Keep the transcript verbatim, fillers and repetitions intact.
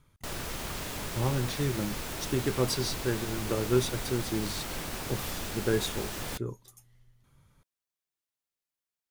While in Cleveland, Speaker participated in diverse activities off the baseball field.